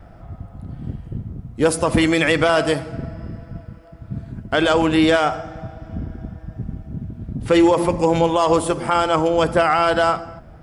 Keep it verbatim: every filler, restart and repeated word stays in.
يصطفي من عباده الأولياء فيوفقهم الله سبحانه وتعالى